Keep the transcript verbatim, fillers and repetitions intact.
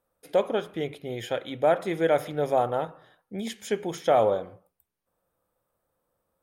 stokroć piękniejsza i bardziej wyrafinowana, niż przypuszczałem.